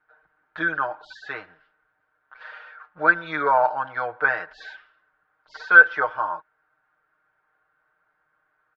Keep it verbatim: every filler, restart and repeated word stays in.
do not sin. When you are on your beds, search your heart.